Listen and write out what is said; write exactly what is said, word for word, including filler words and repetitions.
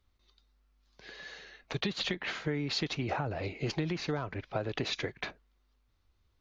The district-free city Halle is nearly surrounded by the district.